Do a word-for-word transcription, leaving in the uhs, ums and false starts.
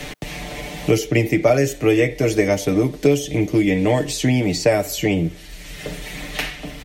Los principales proyectos de gasoductos incluyen Nord Stream y South Stream.